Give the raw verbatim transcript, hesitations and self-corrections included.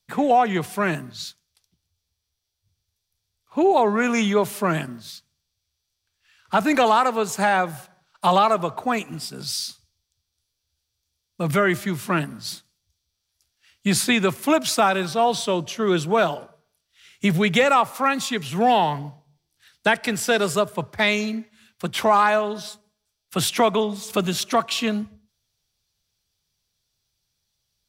Who are your friends? Who are really your friends? I think a lot of us have a lot of acquaintances, but very few friends. You see, the flip side is also true as well. If we get our friendships wrong, that can set us up for pain, for trials, for struggles, for destruction.